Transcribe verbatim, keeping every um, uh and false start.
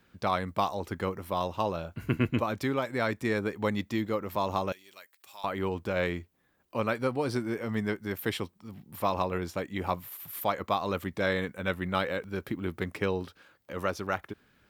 die in battle to go to Valhalla. But I do like the idea that when you do go to Valhalla, you like party all day. Or like, the, what is it? I mean, the, the official Valhalla is like you have fight a battle every day and, and every night the people who've been killed are resurrected.